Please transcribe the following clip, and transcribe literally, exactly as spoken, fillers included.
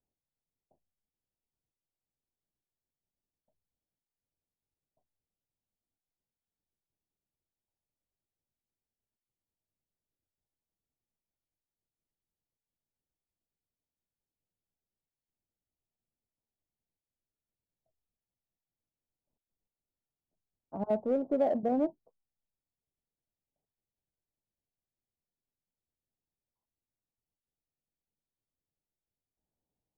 على طول كده قدامك.